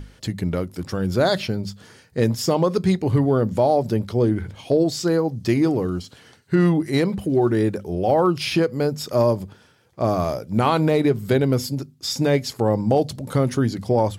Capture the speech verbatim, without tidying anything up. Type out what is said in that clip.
to conduct the transactions. And some of the people who were involved include wholesale dealers who imported large shipments of uh, non-native venomous snakes from multiple countries across